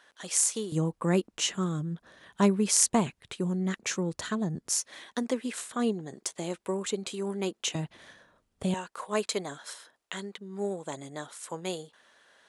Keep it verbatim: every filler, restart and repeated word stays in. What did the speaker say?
I see your great charm. I respect your natural talents and the refinement they have brought into your nature. They are quite enough, and more than enough for me.